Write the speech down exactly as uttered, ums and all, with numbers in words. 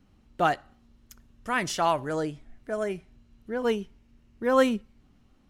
But Brian Shaw, really, really, really, really,